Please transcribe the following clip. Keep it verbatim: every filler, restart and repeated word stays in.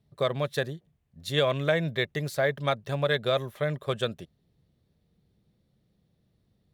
କର୍ମଚାରୀ, ଯିଏ online dating side ମାଧ୍ୟମରେ ଗର୍ଲଫ୍ରେଣ୍ଡ୍ ଖୋଜନ୍ତି ।